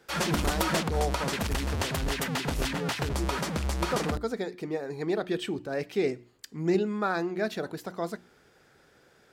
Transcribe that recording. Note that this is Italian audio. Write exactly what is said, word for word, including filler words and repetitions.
manca dopo aver seguito veramente. Ricordo una cosa che, che, mi, che mi era piaciuta è che nel manga c'era questa cosa